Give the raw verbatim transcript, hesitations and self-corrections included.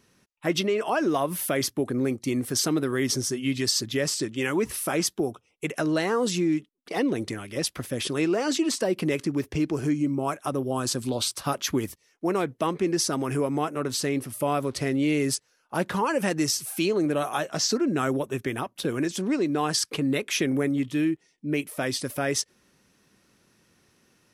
Hey, Janine, I love Facebook and LinkedIn for some of the reasons that you just suggested. You know, with Facebook, it allows you, and LinkedIn, I guess, professionally, allows you to stay connected with people who you might otherwise have lost touch with. When I bump into someone who I might not have seen for five or ten years, I kind of had this feeling that I, I sort of know what they've been up to. And it's a really nice connection when you do meet face to face.